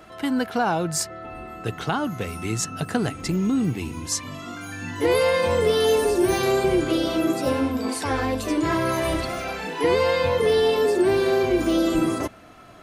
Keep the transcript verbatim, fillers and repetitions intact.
in the clouds, the cloud babies are collecting moonbeams. Moonbeams, moonbeams in the sky tonight. Moonbeams.